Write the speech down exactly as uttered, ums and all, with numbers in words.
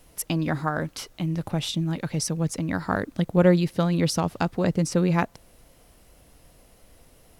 in your heart, and the question like, okay, so what's in your heart? Like, what are you filling yourself up with? And so we have